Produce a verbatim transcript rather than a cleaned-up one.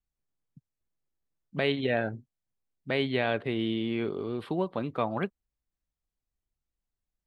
bây giờ bây giờ thì ừ, Phú Quốc vẫn còn rất